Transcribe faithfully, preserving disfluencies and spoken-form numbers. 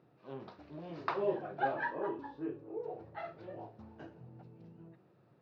Mm, mm, oh my god, oh shit. Oh, oh.